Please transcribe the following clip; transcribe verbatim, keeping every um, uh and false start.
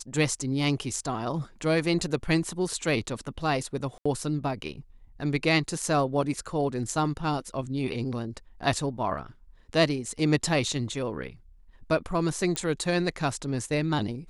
dressed in Yankee style, drove into the principal street of the place with a horse and buggy, and began to sell what is called in some parts of New England Attleboro, that is, imitation jewellery, but promising to return the customers their money